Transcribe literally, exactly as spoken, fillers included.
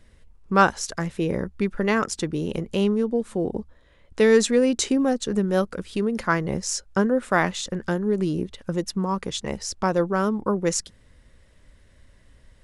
must, I fear, be pronounced to be an amiable fool. There is really too much of the milk of human kindness, unrefreshed and unrelieved of its mawkishness by the rum or whiskey